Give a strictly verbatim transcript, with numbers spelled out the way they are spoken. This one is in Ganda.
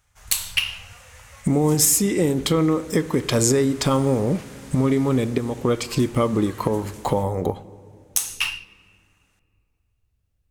Mu nsi entono Equator zeeyitamu mulimu ne Democratic Republic of Congo.